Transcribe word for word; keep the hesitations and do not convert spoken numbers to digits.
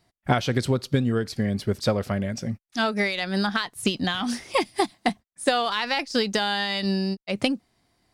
Ash, I guess what's been your experience with seller financing? Oh, great. I'm in the hot seat now. So I've actually done, I think,